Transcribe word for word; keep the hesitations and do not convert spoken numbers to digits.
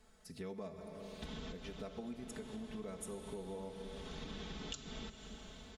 musíte obávať. Takže tá politická kultúra celkovo